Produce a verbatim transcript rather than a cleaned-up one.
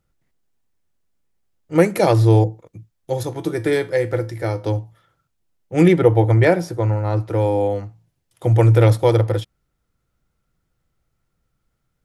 Ma in caso ho saputo che te hai praticato, un libro può cambiare con un altro componente della squadra per